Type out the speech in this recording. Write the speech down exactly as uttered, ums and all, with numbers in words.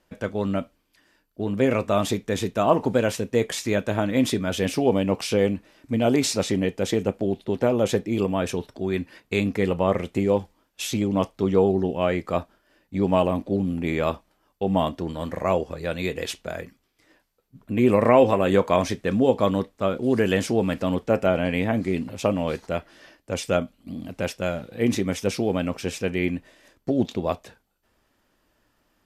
että kun, kun verrataan sitten sitä alkuperäistä tekstiä tähän ensimmäiseen suomennokseen, minä listasin, että sieltä puuttuu tällaiset ilmaisut kuin enkelvartio, siunattu jouluaika, Jumalan kunnia, oman tunnon rauha ja niin edespäin. Niilo Rauhala, joka on sitten muokannut tai uudelleen suomentanut tätä, niin hänkin sanoi, että tästä, tästä ensimmäisestä suomennoksesta niin puuttuvat